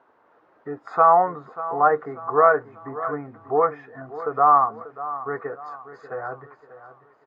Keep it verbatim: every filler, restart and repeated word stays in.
It sounds like a grudge between Bush and Saddam, Ricketts said.